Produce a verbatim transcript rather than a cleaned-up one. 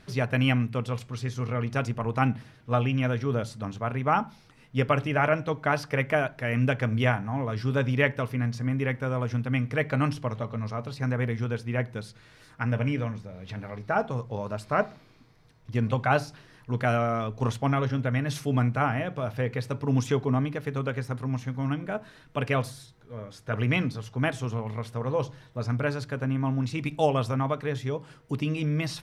Ja teníem tots els processos realitzats i, per tant, la línia d'ajudes doncs, va arribar. I a partir d'ara, en tot cas, crec que, que hem de canviar, no? L'ajuda directa, el finançament directe de l'Ajuntament, crec que no ens pertoca a nosaltres. Si han d'haver ajudes directes, han de venir doncs, de Generalitat o, o d'Estat. I, en tot cas, el que correspon a l'Ajuntament és fomentar, eh, per fer aquesta promoció econòmica, fer tota aquesta promoció econòmica perquè els establiments, els comerços, els restauradors, les empreses que tenim al municipi o les de nova creació ho tinguin més